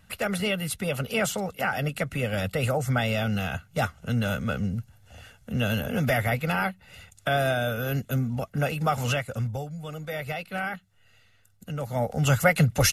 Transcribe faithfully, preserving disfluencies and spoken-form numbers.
Dames en heren, dit is Peer van Eersel. Ja, en ik heb hier uh, tegenover mij een, uh, ja, een, uh, een, een, een bergeikenaar. Uh, een, een, nou, ik mag wel zeggen een boom van een bergeikenaar. Een nogal onzagwekkend postuur.